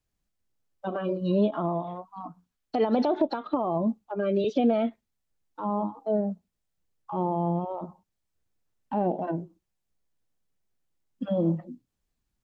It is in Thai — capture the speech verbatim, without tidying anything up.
ประมาณนี้อ๋อแต่เราไม่ต้องสต็อกของประมาณนี้ใช่ไหมอ๋อเอออ๋อเออเอออืม